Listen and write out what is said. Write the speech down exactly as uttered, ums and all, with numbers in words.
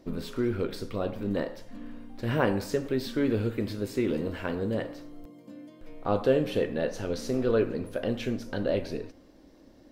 with a screw hook supplied with the net. To hang, simply screw the hook into the ceiling and hang the net. Our dome-shaped nets have a single opening for entrance and exit.